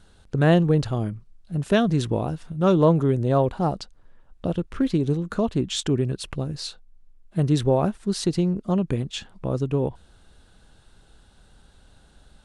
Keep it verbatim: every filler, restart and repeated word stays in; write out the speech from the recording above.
The man went home, and found his wife no longer in the old hut, but a pretty little cottage stood in its place, and his wife was sitting on a bench by the door.